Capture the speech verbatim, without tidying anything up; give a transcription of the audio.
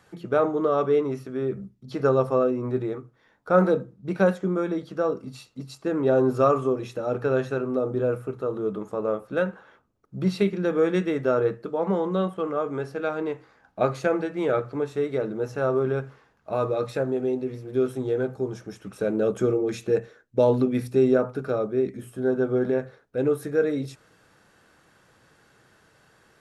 Ki ben bunu abi en iyisi bir iki dala falan indireyim. Kanka birkaç gün böyle iki dal iç, içtim yani zar zor işte arkadaşlarımdan birer fırt alıyordum falan filan. Bir şekilde böyle de idare ettim ama ondan sonra abi mesela hani akşam dedin ya aklıma şey geldi. Mesela böyle abi akşam yemeğinde biz biliyorsun yemek konuşmuştuk seninle atıyorum o işte ballı bifteyi yaptık abi. Üstüne de böyle ben o sigarayı iç